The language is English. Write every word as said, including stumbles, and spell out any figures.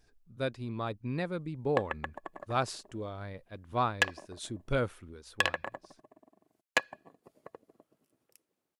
that he might never be born. Thus do I advise the superfluous ones.